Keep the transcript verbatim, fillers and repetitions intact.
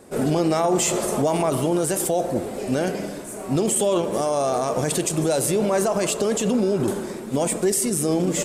Manaus, o Amazonas é foco, né? Não só ao restante do Brasil, mas ao restante do mundo. Nós precisamos